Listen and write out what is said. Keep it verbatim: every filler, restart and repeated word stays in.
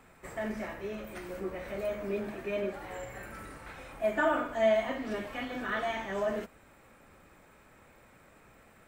استمتع بالمداخلات من جانب طبعا. قبل ما نتكلم على